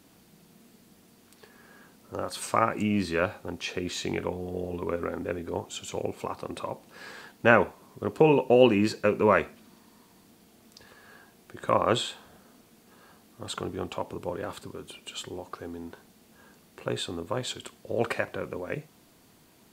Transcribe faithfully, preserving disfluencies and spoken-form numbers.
That's far easier than chasing it all the way around. There we go. So it's all flat on top. Now, I'm going to pull all these out the way, because that's going to be on top of the body afterwards. Just lock them in place on the vise so it's all kept out of the way.